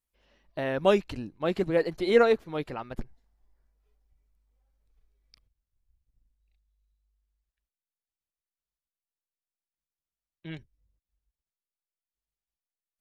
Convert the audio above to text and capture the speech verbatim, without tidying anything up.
آه مايكل مايكل بجد، انت ايه رايك في مايكل عامه؟ مم.